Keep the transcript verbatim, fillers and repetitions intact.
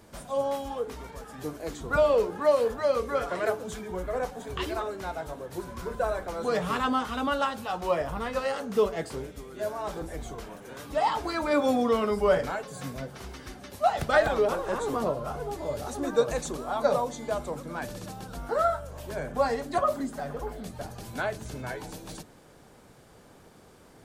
Oh, don't exo. Bro, bro, bro, bro. Camera pushing the boy. Camera pushing the boy. Camera not that camera. Bull, bull that camera. Boy, halaman, halaman large la boy. Hana yo ya don't exo. Yeah, man, don't exo boy. Yeah, wait, wait, wait, wait, on boy. Nice to see you. Boy, by the way, halaman. That's me, don't exo. I'm launching that song tonight. Huh? Yeah. Boy, jump on freestyle, jump on freestyle. Nice, nice.